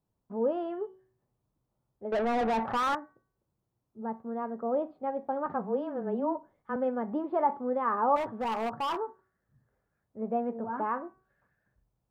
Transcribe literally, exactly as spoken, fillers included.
חבויים, לדבר לדעתך, בתמונה המקורית, שני המספרים החבויים הם היו הממדים של התמונה, האורך והרוחב, זה די מתוחכם.